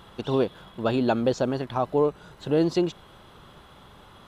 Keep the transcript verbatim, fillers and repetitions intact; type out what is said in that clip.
हुए। वहीं लंबे समय से ठाकुर सुरेंद्र सिंह